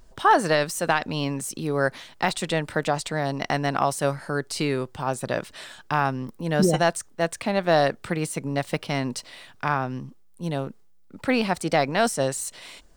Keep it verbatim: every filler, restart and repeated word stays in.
positive. So that means you were estrogen, progesterone, and then also H E R two positive. Um, you know, yeah. so that's that's kind of a pretty significant, um, you know, pretty hefty diagnosis.